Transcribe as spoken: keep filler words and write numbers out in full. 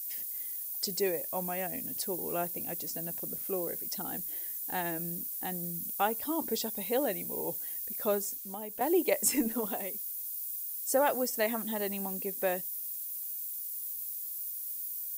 to do it on my own at all. I think I just end up on the floor every time. Um, and I can't push up a hill anymore because my belly gets in the way. So at Worcester, they haven't had anyone give birth